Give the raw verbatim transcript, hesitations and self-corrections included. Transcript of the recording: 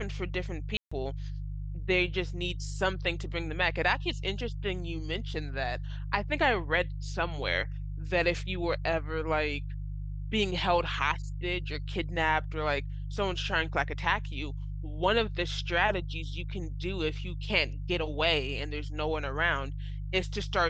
different for different people. They just need something to bring them back. It actually is interesting you mentioned that. I think I read somewhere that if you were ever like being held hostage or kidnapped or like someone's trying to like attack you, one of the strategies you can do if you can't get away and there's no one around is to start